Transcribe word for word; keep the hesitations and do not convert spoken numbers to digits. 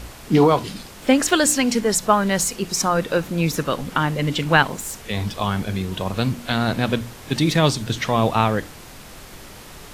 You're welcome. Thanks for listening to this bonus episode of Newsable. I'm Imogen Wells. And I'm Emil Donovan. Uh, now, the, the details of this trial are